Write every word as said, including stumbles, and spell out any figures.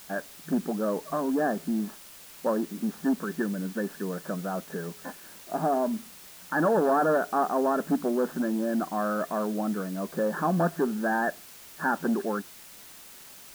that people go, oh yeah, he's, well, he's superhuman is basically what it comes out to. Um, I know a lot of a, a lot of people listening in are, are wondering, okay, how much of that happened or